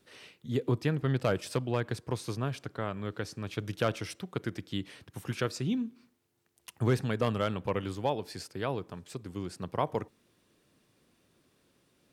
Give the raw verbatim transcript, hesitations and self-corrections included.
Я, от я не пам'ятаю, чи це була якась просто, знаєш, така, ну якась наче дитяча штука, ти такий, типу, включався гімн, весь Майдан реально паралізувало, всі стояли, там все дивились на прапор.